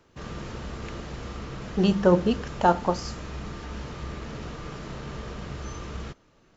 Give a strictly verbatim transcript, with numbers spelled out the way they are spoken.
Little Big Tacos.